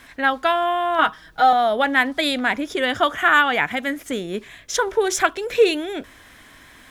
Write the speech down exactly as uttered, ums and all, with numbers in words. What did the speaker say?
แล้วก็เอ่อวันนั้นธีมอะที่คิดไว้คร่าวๆอยากให้เป็นสีชมพูช็อกกิ้งพิงค์